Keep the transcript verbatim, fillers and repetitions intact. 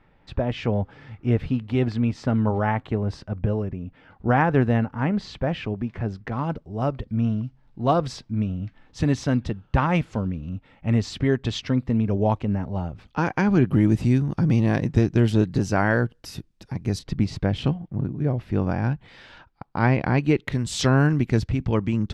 special if he gives me some miraculous ability, rather than I'm special because God loved me, loves me, sent his son to die for me, and his spirit to strengthen me to walk in that love. I, I would agree with you. I mean, I, th- there's a desire, to, I guess, to be special. We, we all feel that. I, I get concerned because people are being